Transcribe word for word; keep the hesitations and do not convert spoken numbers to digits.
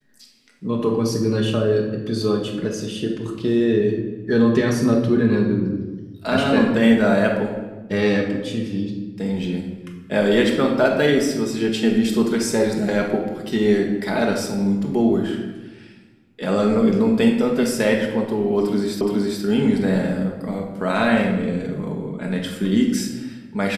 Não tô conseguindo achar episódio pra assistir porque eu não tenho assinatura, né, do... Acho Ah, que não é, tem da Apple. é Apple T V. Entendi. É, eu ia te perguntar daí se você já tinha visto outras séries da Apple, porque, cara, são muito boas. Ela não, ele não tem tantas séries quanto outros, outros streams, né? A Prime, a Netflix, mas